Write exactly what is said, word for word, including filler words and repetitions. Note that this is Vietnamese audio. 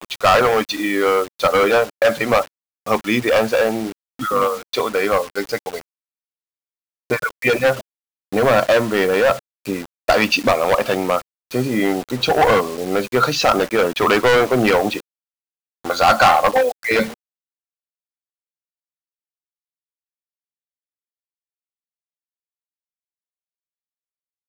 cái rồi chị uh, trả lời nhá. Em thấy mà hợp lý thì em sẽ đưa chỗ đấy vào danh sách của mình. Thế đầu tiên nhá, nếu mà em về đấy ạ thì tại vì chị bảo là ngoại thành mà, thế thì cái chỗ ở này kia, khách sạn này kia ở chỗ đấy có có nhiều không chị? Mà giá cả nó có ok không?